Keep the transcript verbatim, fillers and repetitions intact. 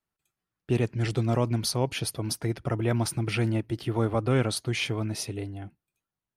Перед международным сообществом стоит проблема снабжения питьевой водой растущего населения.